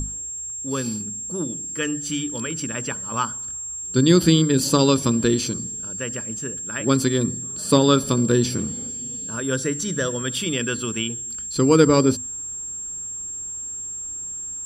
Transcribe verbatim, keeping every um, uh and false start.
稳固根基。我们一起来讲好不好？ The new theme is solid foundation. 啊，再讲一次，来。Once again, solid foundation. 啊，有谁记得我们去年的主题？ So what about this?